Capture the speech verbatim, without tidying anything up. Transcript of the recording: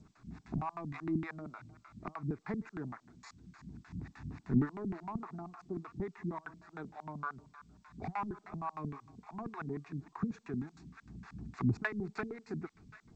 of the, uh, of the patriarchs. And remember, one of the patriarchs that are part of our lineage is Christians. So the same says that the